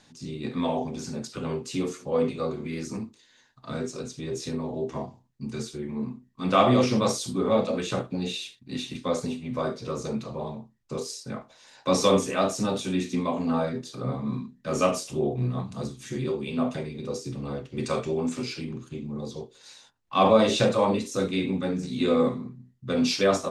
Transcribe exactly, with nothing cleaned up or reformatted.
die immer auch ein bisschen experimentierfreudiger gewesen, als, als wir jetzt hier in Europa. Und deswegen, und da habe ich auch schon was zu gehört, aber ich habe nicht, ich, ich weiß nicht, wie weit die da sind, aber das, ja. Was sonst Ärzte natürlich, die machen halt ähm, Ersatzdrogen, ne? Also für Heroinabhängige, dass die dann halt Methadon verschrieben kriegen oder so. Aber ich hätte auch nichts dagegen, wenn sie ihr, wenn schwerst